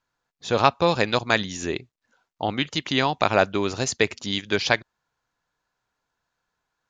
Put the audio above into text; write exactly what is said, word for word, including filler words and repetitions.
Ce rapport est normalisé en multipliant par la dose respective de chaque